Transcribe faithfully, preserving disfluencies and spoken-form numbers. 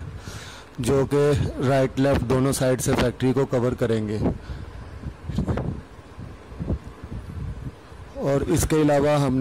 जो कि right left दोनों साइड से फैक्ट्री को कवर करेंगे। और इसके अलावा हम